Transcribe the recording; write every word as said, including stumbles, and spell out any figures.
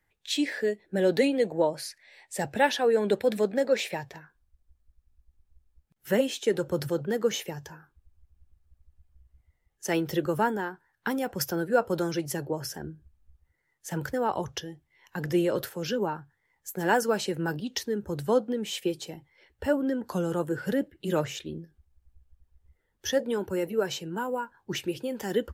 Cichy, melodyjny głos zapraszał ją do podwodnego świata. Wejście do podwodnego świata. Zaintrygowana, Ania postanowiła podążyć za głosem. Zamknęła oczy, a gdy je otworzyła, znalazła się w magicznym podwodnym świecie, pełnym kolorowych ryb i roślin. Przed nią pojawiła się mała, uśmiechnięta rybka